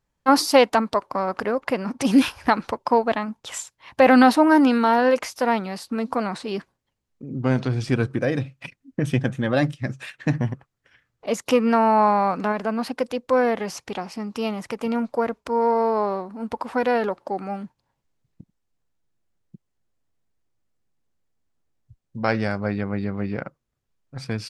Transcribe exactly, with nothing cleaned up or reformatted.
No sé tampoco, creo que no tiene tampoco branquias, pero no es un animal extraño, es muy conocido. Bueno, entonces sí respira aire, si no tiene branquias. Es que no, la verdad no sé qué tipo de respiración tiene, es que tiene un cuerpo un poco fuera de lo común. Vaya, vaya, vaya, vaya.